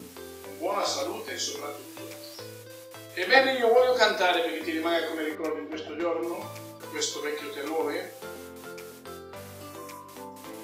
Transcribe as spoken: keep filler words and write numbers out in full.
buona salute e soprattutto. Ebbene, io voglio cantare perché ti rimanga come ricordo in questo giorno, questo vecchio tenore.